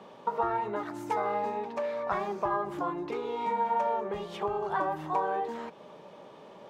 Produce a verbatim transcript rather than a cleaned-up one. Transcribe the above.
Weihnachtszeit, ein Baum von dir mich hoch erfreut.